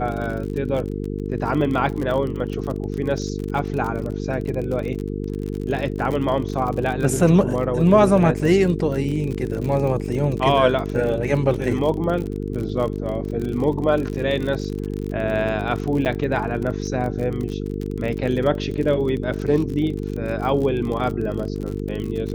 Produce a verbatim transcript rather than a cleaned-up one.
تقدر تتعامل معاك من اول ما تشوفك، وفي ناس قافله على نفسها كده اللي هو ايه لا التعامل معهم صعب، لا بس لازم الم... تشوف مره واتنين المعظم وتلاته. هتلاقيه انطوائيين كده، المعظم هتلاقيهم اه كده لا في في ال- جنب في الحيط. المجمل بالظبط، اه في المجمل تلاقي الناس آه، قفولة كده على نفسها، فاهم؟ مش ما يكلمكش كده ويبقى فريندلي في اول مقابلة مثلا، فاهمني؟ لازم